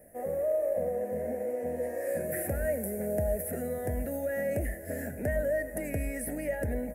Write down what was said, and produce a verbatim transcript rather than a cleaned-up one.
Finding life along the way, melodies we haven't